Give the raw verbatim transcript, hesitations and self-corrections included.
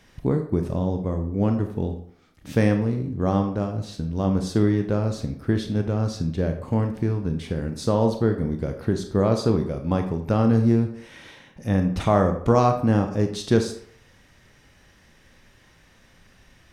work with all of our wonderful family, Ram Das and Lama Surya Das and Krishna Das and Jack Cornfield and Sharon Salzberg, and we got Chris Grosso, we got Michael Donahue and Tara Brock. Now, it's just